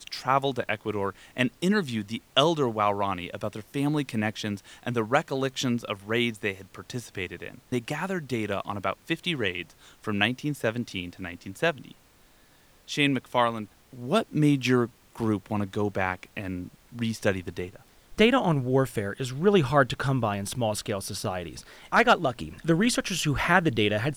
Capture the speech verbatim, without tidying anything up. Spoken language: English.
traveled to Ecuador and interviewed the elder Waorani about their family connections and the recollections of raids they had participated in. They gathered data on about fifty raids from nineteen seventeen to nineteen seventy. Shane McFarland, what made your group want to go back and restudy the data? Data on warfare is really hard to come by in small-scale societies. I got lucky. The researchers who had the data had